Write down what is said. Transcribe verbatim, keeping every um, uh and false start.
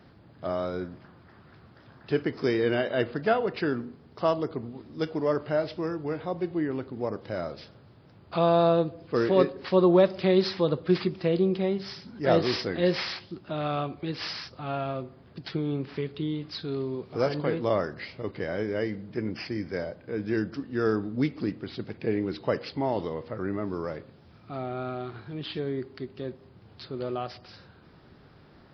Uh, typically, and I, I forgot what your cloud liquid, liquid water paths were. Where, how big were your liquid water paths? Uh, for for, it, for the wet case, for the precipitating case, yeah, it's, those things. It's, uh, it's uh, between fifty to well, that's quite large. Okay, I, I didn't see that. Uh, your, your weekly precipitating was quite small, though, if I remember right. Uh, let me show you. Could get to the last.